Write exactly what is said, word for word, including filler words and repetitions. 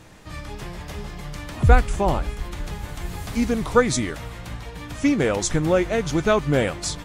Fact five. Even crazier. Females can lay eggs without males.